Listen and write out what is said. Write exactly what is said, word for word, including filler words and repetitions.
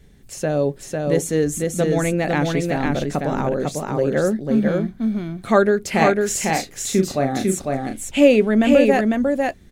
So, so this is this the morning that Ashley's found, but a couple hours, a couple hours later. Later, mm-hmm, mm-hmm. Carter texts, Carter texts to Clarence. To Clarence. Hey, remember hey, that? Remember that